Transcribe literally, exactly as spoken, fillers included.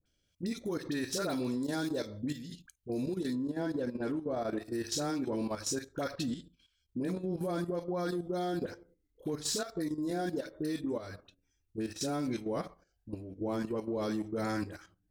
Bikwete esala mu nnyanja bbiri omuli ennyanja Nalubaale esangibwa mu masekkati ne mu buvanjuba bwa Uganda kw'ossa ennyanja Edward esangibwa mu bugwanjuba bwa Uganda.